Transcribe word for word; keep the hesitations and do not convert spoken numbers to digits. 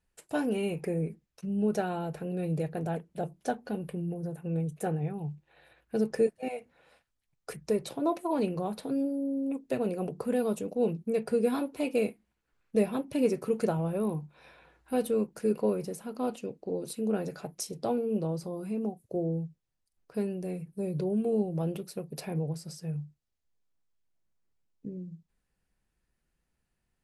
쿠팡에 그 분모자 당면인데 약간 나, 납작한 분모자 당면 있잖아요. 그래서 그게 그때 천오백 원인가 천육백 원인가 뭐 그래가지고 근데 그게 한 팩에 네, 한 팩에 이제 그렇게 나와요. 그래가지고 그거 이제 사가지고 친구랑 이제 같이 떡 넣어서 해 먹고 그랬는데 네, 너무 만족스럽게 잘 먹었었어요. 음.